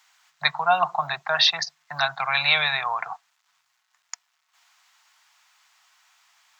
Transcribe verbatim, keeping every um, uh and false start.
decorados con detalles en altorrelieve de oro.